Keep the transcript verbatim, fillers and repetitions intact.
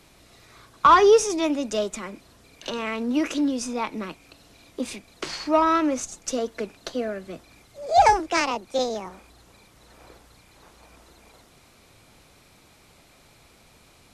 I'll use it in the daytime, and you can use it at night, if you promise to take good care of it. You've got a deal.